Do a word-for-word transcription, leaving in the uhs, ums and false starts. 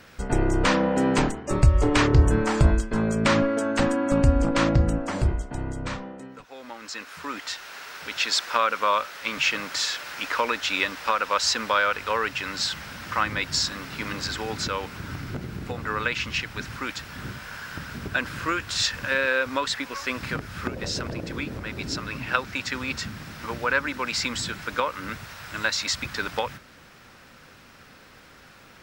The hormones in fruit, which is part of our ancient ecology and part of our symbiotic origins, primates and humans as also formed a relationship with fruit. And fruit, uh, most people think of fruit as something to eat, maybe it's something healthy to eat, but what everybody seems to have forgotten, unless you speak to the bot